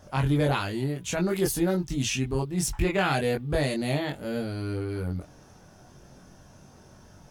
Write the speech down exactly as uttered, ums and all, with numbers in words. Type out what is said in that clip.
arriverai, ci hanno chiesto in anticipo di spiegare bene eh,